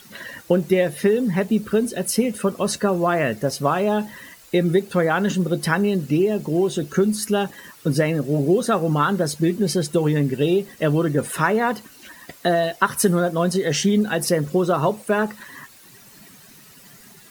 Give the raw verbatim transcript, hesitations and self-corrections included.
Und der Film Happy Prince erzählt von Oscar Wilde. Das war ja im viktorianischen Britannien der große Künstler und sein großer Roman Das Bildnis des Dorian Gray. Er wurde gefeiert, äh, achtzehnhundertneunzig erschienen als sein Prosa-Hauptwerk.